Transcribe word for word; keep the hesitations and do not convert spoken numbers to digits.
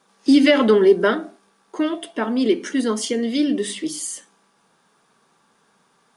Yverdon-les-Bains compte parmi les plus anciennes villes de Suisse.